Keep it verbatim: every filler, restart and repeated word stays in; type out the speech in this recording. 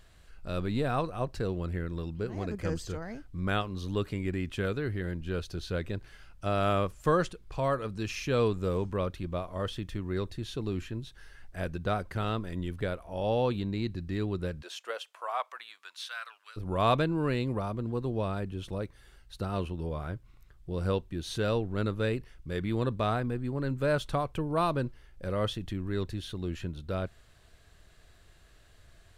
Uh, but yeah, I'll, I'll tell one here in a little bit I when it comes to story. mountains looking at each other here in just a second. Uh, first part of this show, though, brought to you by R C two Realty Solutions at the dot com, and you've got all you need to deal with that distressed property you've been saddled with. Robin Ring, Robin with a Y, just like Styles with a Y, will help you sell, renovate. Maybe you want to buy, maybe you want to invest. Talk to Robin at R C two Realty Solutions dot com.